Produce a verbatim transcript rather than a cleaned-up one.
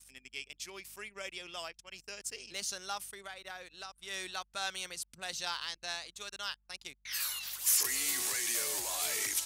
in the gig. Enjoy Free Radio Live twenty thirteen. Listen, love Free Radio, love you, love Birmingham. It's a pleasure, and uh, enjoy the night. Thank you. Free Radio Live.